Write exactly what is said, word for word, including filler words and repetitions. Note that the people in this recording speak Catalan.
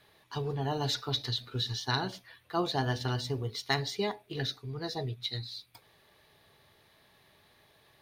Abonarà les costes processals causades a la seua instància i les comunes a mitges.